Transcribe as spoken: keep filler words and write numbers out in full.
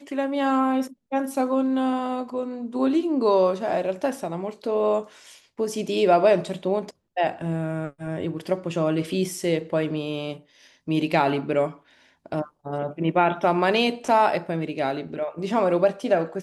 la mia esperienza con, con Duolingo, cioè in realtà è stata molto positiva. Poi a un certo punto, eh, eh, io purtroppo ho le fisse e poi mi, mi ricalibro. Eh, eh, quindi parto a manetta e poi mi ricalibro. Diciamo, ero partita con